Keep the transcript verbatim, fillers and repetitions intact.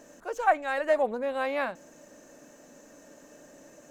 ก็ใช่ไงแล้วใจผมทำยังไงอ่ะ